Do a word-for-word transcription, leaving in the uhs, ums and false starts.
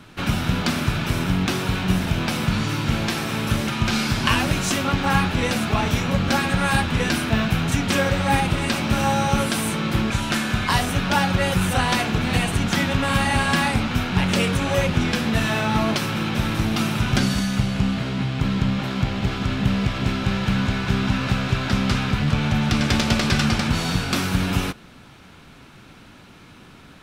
I reached in my pockets while you were grinding rockets, found two dirty rag-handed gloves. I sit by the bedside with a nasty dream in my eye. I'd hate to wake you now.